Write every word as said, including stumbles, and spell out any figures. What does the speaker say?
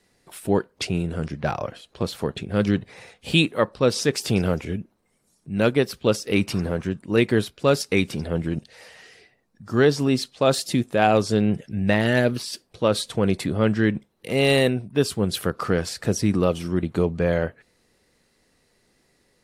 fourteen hundred dollars, plus fourteen hundred dollars. Heat are plus sixteen hundred dollars. Nuggets plus eighteen hundred dollars. Lakers plus eighteen hundred dollars. Grizzlies plus two thousand dollars. Mavs plus twenty-two hundred dollars. And this one's for Chris because he loves Rudy Gobert.